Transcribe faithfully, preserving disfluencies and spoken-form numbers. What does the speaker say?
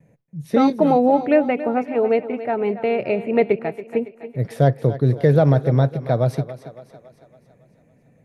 Son Sí, como bucles de cosas geométricamente eh, simétricas, ¿sí? exacto, que que es la matemática básica.